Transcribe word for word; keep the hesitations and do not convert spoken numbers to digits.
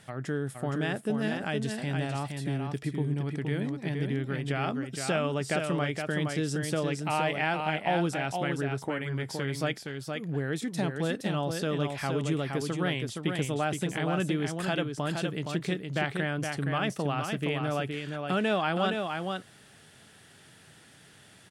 larger format than that. I just hand that off to the people who know what they're doing, and they do a great job. So like that's from my experiences. And so like I I always ask my re-recording mixers like, where is your template? And also like, how would you like this arranged? Because the last thing I want to do is cut a bunch of intricate backgrounds to my philosophy. And they're like, oh no, I want, I want